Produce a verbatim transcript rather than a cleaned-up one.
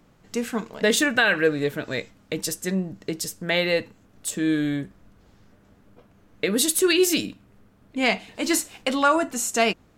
differently. They should have done it really differently. It just didn't... It just made it too... It was just too easy. Yeah. It just... It lowered the stakes.